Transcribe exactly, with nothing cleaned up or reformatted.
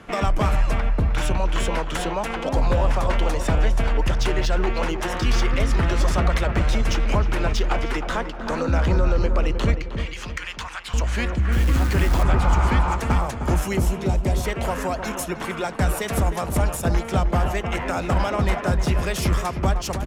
dans l'appart. Doucement, doucement, doucement. Pourquoi mon ref a retourné sa veste? Au quartier les jaloux on les vestis. J'ai S mille deux cent cinquante la béquille. Tu prends le penalty avec des tracks. Dans nos narines on ne met pas les trucs. Ils font que les transactions sur fut. Ils font que les transactions sur fut. Ah, refou et fou de la gâchette. trois fois X le prix de la cassette. Cent vingt-cinq ça nique la bavette. État normal en état d'ivresse. Je suis rabat.